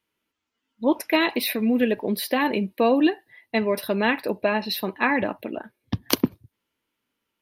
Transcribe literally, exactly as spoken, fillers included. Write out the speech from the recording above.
Wodka is vermoedelijk ontstaan in Polen en wordt gemaakt op basis van aardappelen.